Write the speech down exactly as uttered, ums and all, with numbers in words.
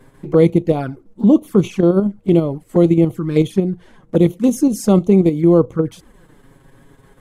break it down. Look for sure, you know, for the information. But if this is something that you are purchasing,